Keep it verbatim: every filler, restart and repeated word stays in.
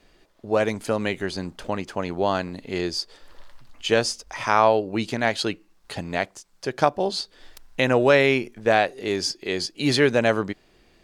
wedding filmmakers in twenty twenty-one is just how we can actually connect to couples in a way that is is easier than ever before.